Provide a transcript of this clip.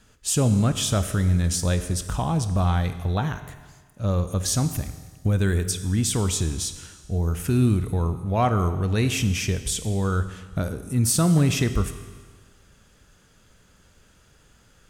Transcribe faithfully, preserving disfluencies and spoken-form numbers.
So much suffering in this life is caused by a lack of, of something, whether it's resources or food or water or relationships or uh, in some way, shape, or